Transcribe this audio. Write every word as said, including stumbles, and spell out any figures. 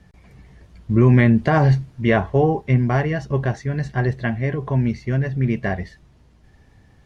Blumenthal viajó en varias ocasiones al extranjero con misiones militares.